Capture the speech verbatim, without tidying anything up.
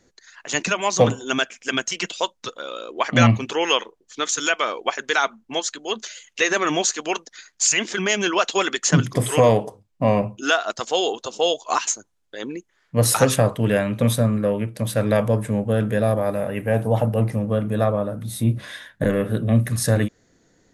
عشان كده معظم طب. ال- لما لما تيجي تحط آه، واحد بيلعب مم. كنترولر في نفس اللعبه، واحد بيلعب ماوس كيبورد، تلاقي دايما الماوس كيبورد تسعين في المية من الوقت هو اللي بيكسب الكنترولر. تفوق اه. لا، تفوق وتفوق احسن. فاهمني؟ بس عش... خش على طول يعني. انت مثلا لو جبت مثلا لاعب بابجي موبايل بيلعب على ايباد، وواحد بابجي موبايل بيلعب على بي سي، آه، ممكن سهل